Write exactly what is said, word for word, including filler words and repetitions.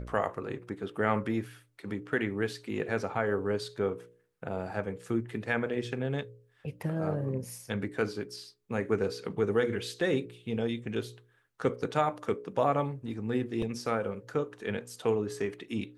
properly, because ground beef can be pretty risky. It has a higher risk of uh, having food contamination in it. It does. Um, and because it's like with a, with a regular steak, you know, you can just cook the top, cook the bottom. You can leave the inside uncooked, and it's totally safe to eat.